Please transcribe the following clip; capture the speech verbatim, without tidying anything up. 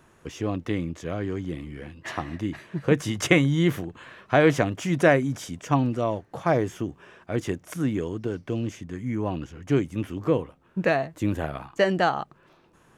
我希望电影只要有演员、场地和几件衣服，还有想聚在一起创造快速而且自由的东西的欲望的时候，就已经足够了。对，精彩吧？真的。